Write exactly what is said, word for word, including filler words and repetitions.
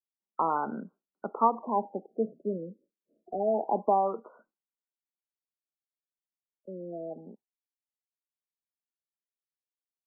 um, a podcast that's just been all about um,